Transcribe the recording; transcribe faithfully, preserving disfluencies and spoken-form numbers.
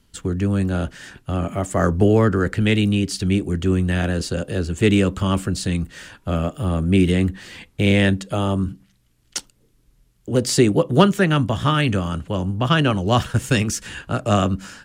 We're doing a, uh, if our board or a committee needs to meet, we're doing that as a as a video conferencing uh, uh, meeting. And um, let's see, what one thing I'm behind on. Well, I'm behind on a lot of things. Uh, um,